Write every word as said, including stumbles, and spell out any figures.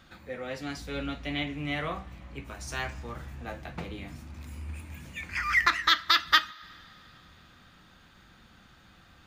Pero es más feo no tener dinero y pasar por la taquería.